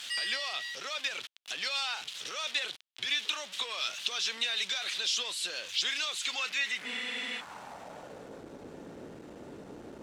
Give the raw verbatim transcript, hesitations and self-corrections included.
Алло, Роберт! Алло, Роберт! Бери трубку! Тоже мне олигарх нашелся. Жириновскому ответить...